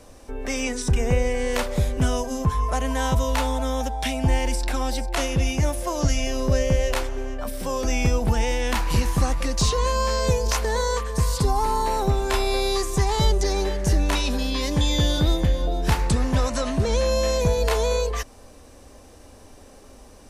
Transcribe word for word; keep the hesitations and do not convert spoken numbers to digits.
Being scared, no, write a novel on all the pain that it's caused you, baby. I'm fully aware, I'm fully aware. If I could change the story's ending to me and you, don't know the meaning.